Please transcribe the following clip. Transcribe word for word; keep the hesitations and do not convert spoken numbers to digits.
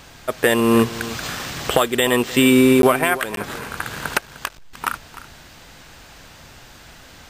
Up and plug it in and see what happens.